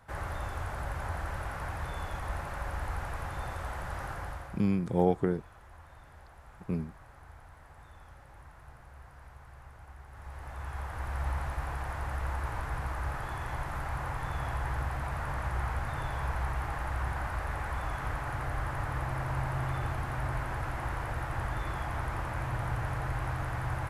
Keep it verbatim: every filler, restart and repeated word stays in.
음, 어, 그래. 음,